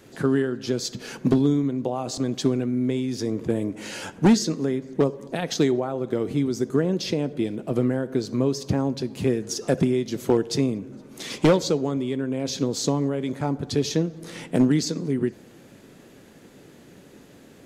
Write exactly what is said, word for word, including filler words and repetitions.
career just bloom and blossom into an amazing thing. Recently, well, actually a while ago, he was the grand champion of America's Most Talented Kids at the age of fourteen. He also won the International Songwriting Competition and recently retired.